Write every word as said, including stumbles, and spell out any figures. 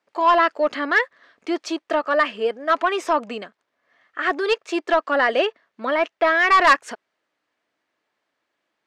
कला कोठामा त्यो चित्रकला हेर्न पनि सक्दिन। आधुनिक चित्रकलाले मलाई टाढा राख्छ।